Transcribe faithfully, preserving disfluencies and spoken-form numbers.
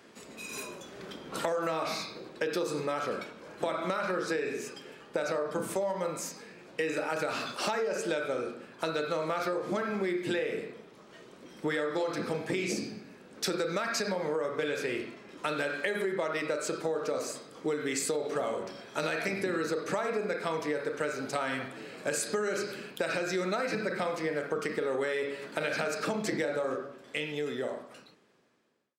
or not, it doesn't matter. What matters is that our performance is at a highest level, and that no matter when we play, we are going to compete to the maximum of our ability, and that everybody that supports us will be so proud. And I think there is a pride in the county at the present time, a spirit that has united the county in a particular way, and it has come together in New York.